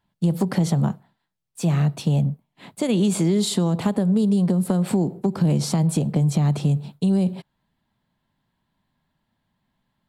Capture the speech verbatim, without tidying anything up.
也不可什么加添。这里意思是说，他的命令跟吩咐不可以删减跟加添，因为